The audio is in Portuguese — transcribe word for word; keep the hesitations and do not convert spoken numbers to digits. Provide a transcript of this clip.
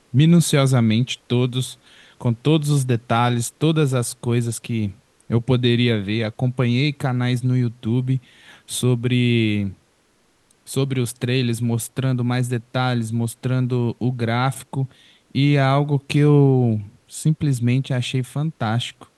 minuciosamente todos, com todos os detalhes, todas as coisas que eu poderia ver. Acompanhei canais no YouTube sobre sobre os trailers, mostrando mais detalhes, mostrando o gráfico, e é algo que eu simplesmente achei fantástico.